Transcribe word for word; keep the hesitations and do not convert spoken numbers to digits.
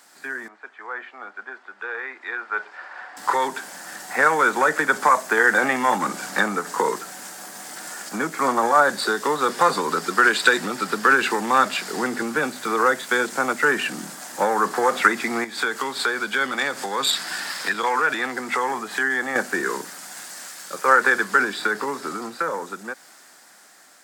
Syrian situation as it is today is that, quote, hell is likely to pop there at any moment, end of quote. Neutral and allied circles are puzzled at the British statement that the British will march when convinced of the Reichswehr's penetration. All reports reaching these circles say the German Air Force is already in control of the Syrian airfield. Authoritative British circles themselves admit